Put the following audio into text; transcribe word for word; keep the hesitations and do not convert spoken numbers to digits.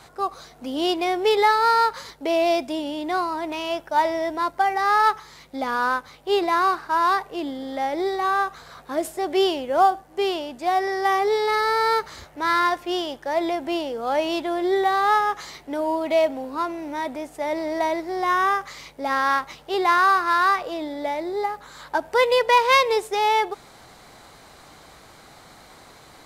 को दीन मिला बेदीनों ने कलमा पढ़ा ला इलाहा इल्लल्लाह हस्बी रब्बी जल्लल्लाह माफी कल्बी गैरुल्लाह नूरे मुहम्मद सल्लल्लाह ला इलाहा इल्लल्लाह। अपनी बहन से